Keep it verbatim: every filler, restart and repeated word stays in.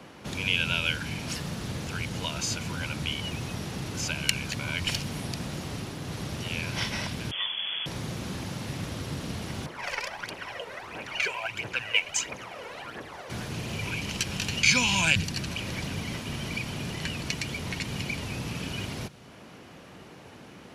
We need another three plus if we're going to beat Saturday's back. Yeah. Oh my god, get the net! Oh my god!